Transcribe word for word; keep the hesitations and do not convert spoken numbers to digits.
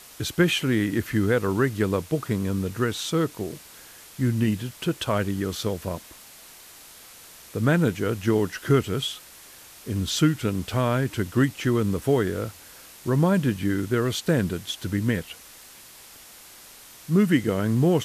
Especially if you had a regular booking in the dress circle, you needed to tidy yourself up. The manager, George Curtis, in suit and tie to greet you in the foyer, reminded you there are standards to be met. Movie-going more